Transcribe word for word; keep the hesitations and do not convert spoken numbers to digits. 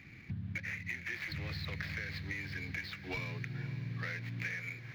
If this is what success means in this world, right, then